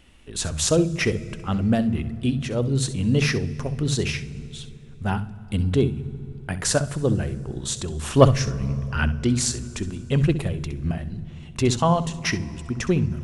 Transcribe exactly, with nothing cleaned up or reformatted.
It's have so chipped and amended each other's initial propositions that, indeed, except for the labels still fluttering and decent to the implicated men, it is hard to choose between them.